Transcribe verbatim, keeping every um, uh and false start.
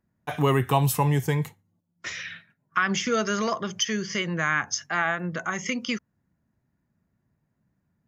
where it comes from, you think? I'm sure there's a lot of truth in that. And I think you